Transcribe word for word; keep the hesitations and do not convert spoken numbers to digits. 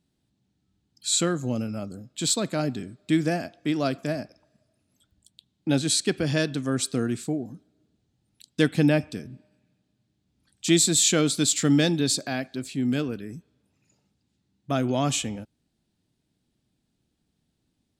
Serve one another, just like I do. Do that. Be like that. Now just skip ahead to verse thirty-four. They're connected. Jesus shows this tremendous act of humility by washing us.